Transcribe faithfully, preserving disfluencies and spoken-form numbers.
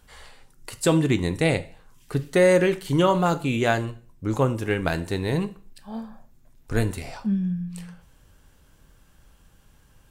기점들이 있는데 그때를 기념하기 위한 물건들을 만드는 브랜드예요. 음.